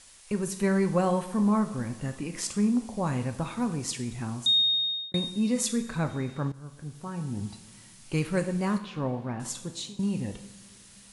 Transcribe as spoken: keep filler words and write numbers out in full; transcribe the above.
It was very well for Margaret that the extreme quiet of the Harley Street house, during Edith's recovery from her confinement, gave her the natural rest which she needed.